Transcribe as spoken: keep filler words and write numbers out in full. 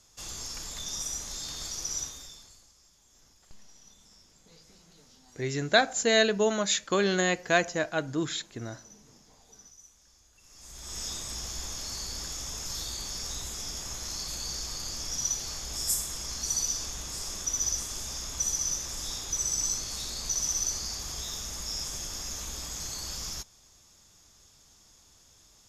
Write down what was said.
Презентация альбома «Школьная Катя Адушкина».